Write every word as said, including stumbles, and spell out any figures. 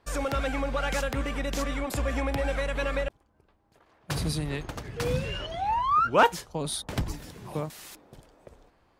Assuming I'm a human, what I gotta do to get it through to you? I'm superhuman, innovative, and I made it. Excusez-moi. What? Grosse. Quoi?